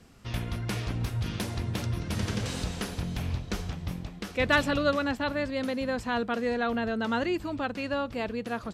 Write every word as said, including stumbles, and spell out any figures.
¿Qué tal? Saludos, buenas tardes, bienvenidos al partido de la una de Onda Madrid, un partido que arbitra José